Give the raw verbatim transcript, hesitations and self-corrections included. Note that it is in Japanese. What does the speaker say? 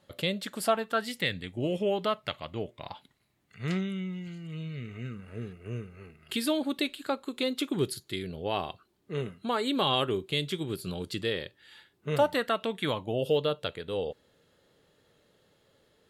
建築された時点で合法だったかどうか。うーん、うん、うん、うん。既存不適格建築物っていうのは、うん、まあ今ある建築物のうちで、建てた時は合法だったけど、